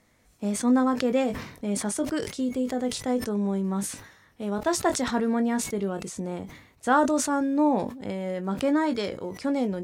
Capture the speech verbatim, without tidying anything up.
えー、そんなわけで、えー、早速聴いていただきたいと思います。えー、私たちハルモニアステルはですね、ザードさんの、えー、負けないでを去年の